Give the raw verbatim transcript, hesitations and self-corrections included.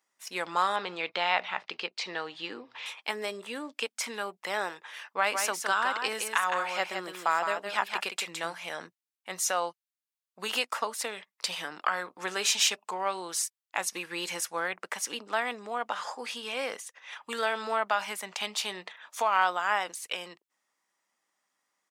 Your mom and your dad have to get to know you, and then you get to know them, right? right? So, so God, God is, is our, our Heavenly Father. Father. We have, we have to get to, get to know Him. And so we get closer to Him. Our relationship grows as we read His Word because we learn more about who He is. We learn more about His intention for our lives. And